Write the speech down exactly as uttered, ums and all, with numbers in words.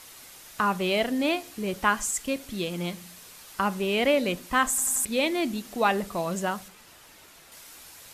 Averne le tasche piene. Avere le tasche piene di qualcosa.